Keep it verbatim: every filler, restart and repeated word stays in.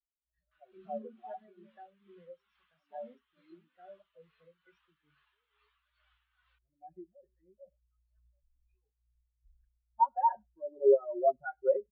El grupo ha replicado en numerosas ocasiones y publicado bajo diferentes títulos. Not bad for a little uh, one-pack race.